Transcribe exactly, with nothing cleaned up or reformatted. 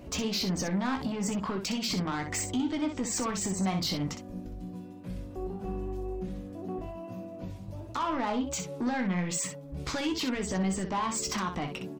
Quotations are not using quotation marks even if the source is mentioned. Alright, learners. Plagiarism is a vast topic.